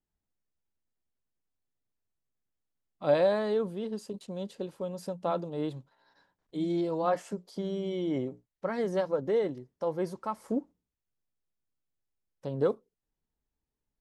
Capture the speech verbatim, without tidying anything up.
É, eu vi recentemente que ele foi inocentado mesmo. E eu acho que para reserva dele, talvez o Cafu, entendeu?